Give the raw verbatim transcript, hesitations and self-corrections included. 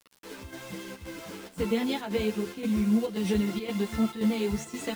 Cette dernière avait évoqué l'humour de Geneviève de Fontenay et aussi sa